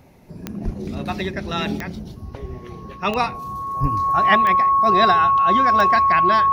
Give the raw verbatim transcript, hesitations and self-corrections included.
Ở bắt cái dưới cắt lên cắt không có ở em có nghĩa là ở dưới cắt lên cắt cành á.